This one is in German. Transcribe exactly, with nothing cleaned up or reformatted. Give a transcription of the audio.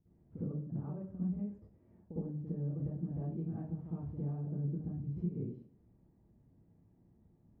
für uns ein Arbeitskontext und, äh, und dass man dann eben einfach fragt, ja, äh, sozusagen, wie ticke ich?